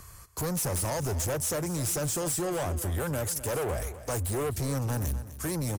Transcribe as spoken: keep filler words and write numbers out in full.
Quince has all the jet-setting essentials you'll want for your next getaway, like European linen, premium